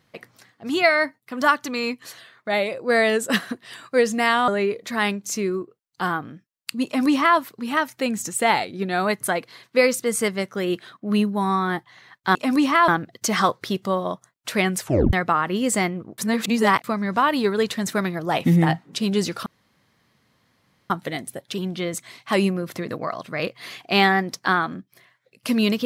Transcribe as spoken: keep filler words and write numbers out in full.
like, I'm here, come talk to me, right? Whereas, whereas now really trying to, um, we, and we have, we have things to say, you know, it's like very specifically, we want, um, and we have um, to help people transform their bodies, and when they do that, transform your body, you're really transforming your life. Mm-hmm. That changes your confidence, that changes how you move through the world, right? And, um, communicate